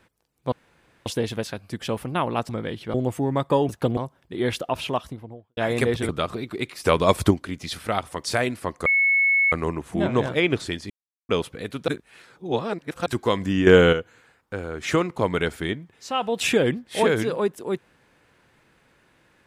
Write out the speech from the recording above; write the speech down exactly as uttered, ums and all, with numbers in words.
was deze wedstrijd natuurlijk zo van, nou, laten we, weet je wel, ondervoer maar komen. Het kan wel de eerste afslachting van Hongarije. Ik, in heb deze... gedacht, ik, ik stelde af en toe een kritische vraag van het zijn van kanonnenvoer ja, nog ja. enigszins in en toen dacht ik, oh, toen kwam die, uh, uh, Sean kwam er even in. Sabot Schön. Ooit, ooit, ooit